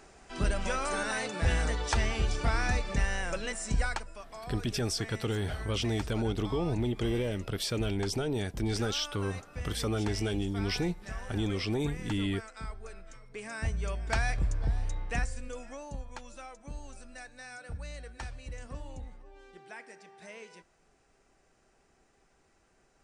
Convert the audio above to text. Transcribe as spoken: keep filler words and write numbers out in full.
Компетенции, которые важны и тому, и другому. Мы не проверяем профессиональные знания. Это не значит, что профессиональные знания не нужны. Они нужны. И